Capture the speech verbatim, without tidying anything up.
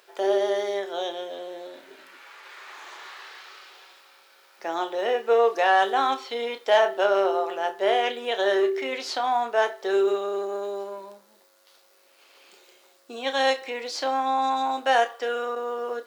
terre. Quand le beau galant fut à bord, la belle y recule son bateau. Il recule son bateau,